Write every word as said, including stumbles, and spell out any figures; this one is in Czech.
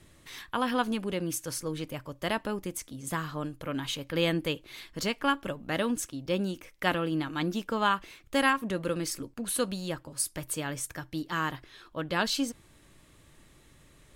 Ale hlavně bude místo sloužit jako terapeutický záhon pro naše klienty, řekla pro Berounský deník Karolína Mandíková, která v Dobromyslu působí jako specialistka P R. O další